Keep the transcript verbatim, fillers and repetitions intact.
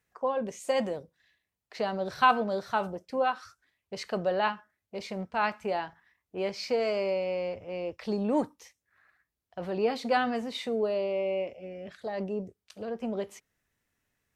הכל בסדר. כשהמרחב הוא מרחב בטוח, יש קבלה, יש אמפתיה, יש אה, אה, כלילות, אבל יש גם איזשהו, אה, אה, איך להגיד, לא יודעת אם רצינות.